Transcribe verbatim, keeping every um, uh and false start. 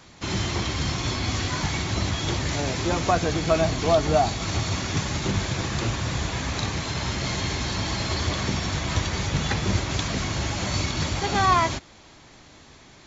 哎，这样挂起来就漂亮很多了，是吧？这个。